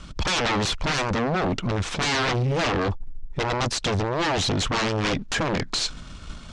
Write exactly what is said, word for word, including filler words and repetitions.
Polly was playing the lute on Flowery Hill in the midst of the Muses wearing white tunics.